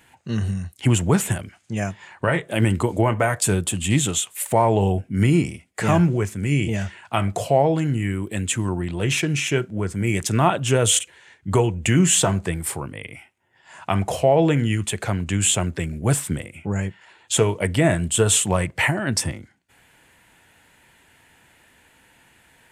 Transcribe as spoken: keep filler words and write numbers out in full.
Mm-hmm. He was with him. Yeah. Right? I mean, go, going back to, to Jesus, follow me. Come yeah. with me. Yeah. I'm calling you into a relationship with me. It's not just go do something for me. I'm calling you to come do something with me. Right. So again, just like parenting,